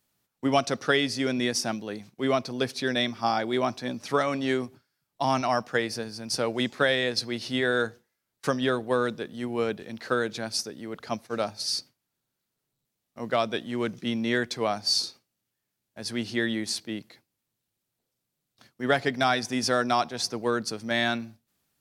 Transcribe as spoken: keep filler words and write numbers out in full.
We want to praise you in the assembly. We want to lift your name high. We want to enthrone you on our praises. And so we pray as we hear from your word that you would encourage us, that you would comfort us. Oh God, that you would be near to us as we hear you speak. We recognize these are not just the words of man,